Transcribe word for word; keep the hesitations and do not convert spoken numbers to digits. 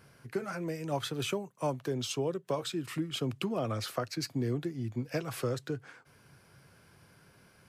Begynder han med en observation om den sorte boks i et fly, som du, Anders, faktisk nævnte i den allerførste